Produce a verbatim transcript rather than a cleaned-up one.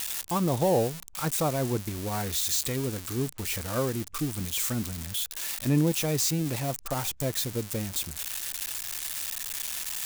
On the whole, I thought I would be wise to stay with a group which had already proven its friendliness, and in which I seemed to have prospects of advancement.